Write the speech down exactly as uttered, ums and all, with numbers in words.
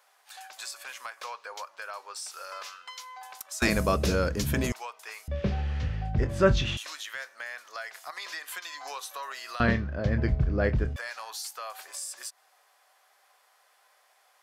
just to finish my thought that, that I was um, saying about the Infinity War thing, it's such a huge event, man. Like, I mean, the Infinity War storyline uh, and the like the Thanos stuff is, is